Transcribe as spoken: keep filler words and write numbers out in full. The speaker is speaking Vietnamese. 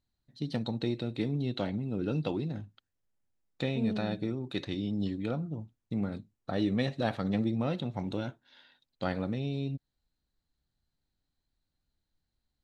Chứ trong công ty tôi kiểu như toàn mấy người lớn tuổi nè, cái người ta Ừ. kiểu kỳ thị nhiều dữ lắm luôn. Nhưng mà tại vì mấy đa phần nhân viên mới trong phòng tôi á toàn là mấy